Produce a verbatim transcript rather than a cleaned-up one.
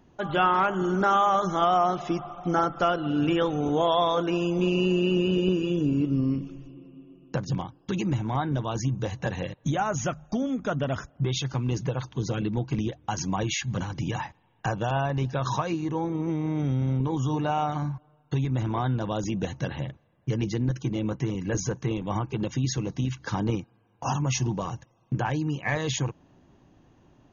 جعلناها فتنة للظالمين। तर्जमा, तो ये मेहमान नवाजी बेहतर है या ज़क्कूम का दरख्त? बेशक हमने इस दरख्त को जालिमों के लिए आजमाइश बना दिया है। अज़ालिका खैरुन नुज़ुला, तो ये मेहमान नवाजी बेहतर है, यानी जन्नत की नेमतें, लज्जतें, वहाँ के नफीस और लतीफ खाने और मशरूबात, दायमी ऐश और